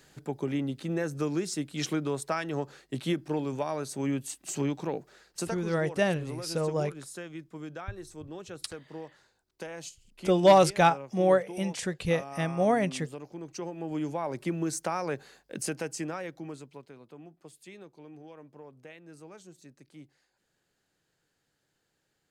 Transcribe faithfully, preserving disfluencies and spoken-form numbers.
поколінь, які не здалися, які йшли до останнього, які проливали свою свою кров. Це також гордість, гордість, це відповідальність, водночас це про те, the laws got more intricate and more intricate. За рахунок чого ми воювали, ким ми стали, це та ціна, яку ми заплатили. Тому постійно, коли ми говоримо про День Незалежності, такий